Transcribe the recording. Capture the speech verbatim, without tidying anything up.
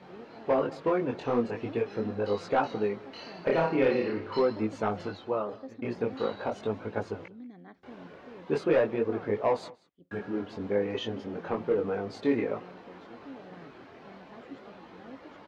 While exploring the tones I could get from the metal scaffolding, I got the idea to record these sounds as well and use them for a custom percussive. This way I'd be able to create all sorts of loops and variations in the comfort of my own studio.